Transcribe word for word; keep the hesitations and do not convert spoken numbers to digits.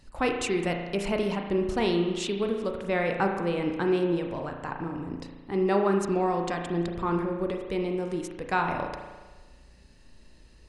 Quite true that if Hetty had been plain, she would have looked very ugly and unamiable at that moment, and no one's moral judgment upon her would have been in the least beguiled.